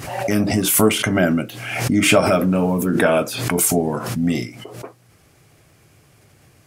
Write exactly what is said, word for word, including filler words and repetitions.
in his first commandment, you shall have no other gods before me.